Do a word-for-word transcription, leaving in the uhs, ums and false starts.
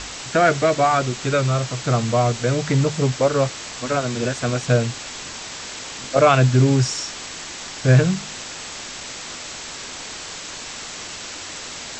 نستوعب بقى بعض وكده ونعرف أكتر عن بعض، بقى ممكن نخرج بره، بره عن المدرسة مثلا، بره عن الدروس. فاهم؟